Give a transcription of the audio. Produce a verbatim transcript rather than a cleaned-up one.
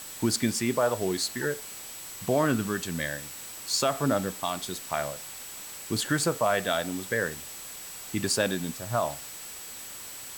who was conceived by the Holy Spirit, born of the Virgin Mary, suffered under Pontius Pilate, was crucified, died, and was buried. He descended into hell.